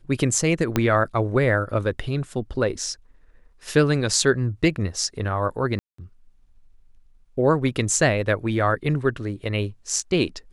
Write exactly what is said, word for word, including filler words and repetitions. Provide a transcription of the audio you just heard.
we can say that we are aware of a painful place, filling a certain bigness in our organism. Or we can say that we are inwardly in a state